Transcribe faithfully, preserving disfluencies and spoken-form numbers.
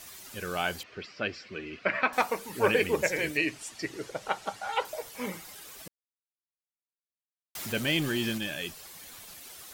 it arrives precisely when, it needs, when to. it needs to. The main reason I